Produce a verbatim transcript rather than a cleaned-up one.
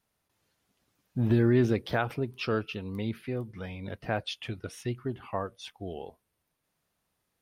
There is a Catholic church in Mayfield Lane attached to the Sacred Heart School.